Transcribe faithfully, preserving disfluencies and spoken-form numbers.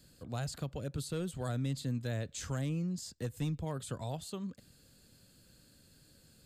last couple episodes where I mentioned that trains at theme parks are awesome.